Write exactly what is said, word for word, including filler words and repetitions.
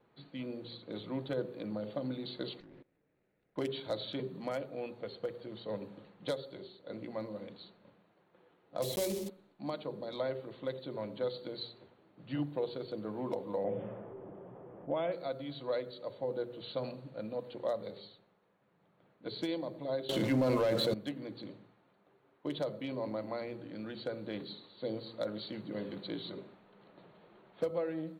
These things is rooted in my family's history, which has shaped my own perspectives on justice and human rights. I've spent much of my life reflecting on justice, due process, and the rule of law. Why are these rights afforded to some and not to others? The same applies to human rights and dignity, which have been on my mind in recent days since I received your invitation. February